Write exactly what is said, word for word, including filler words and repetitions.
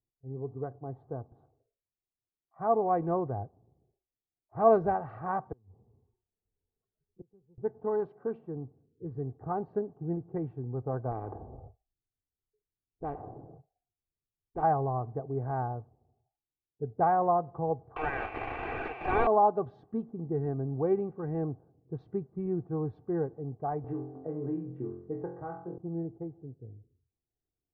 and you will direct my steps. How do I know that? How does that happen? Because the victorious Christian is in constant communication with our God. That dialogue that we have, the dialogue called prayer, the dialogue of speaking to Him and waiting for Him to speak to you through His Spirit and guide you and lead you. It's a constant communication thing.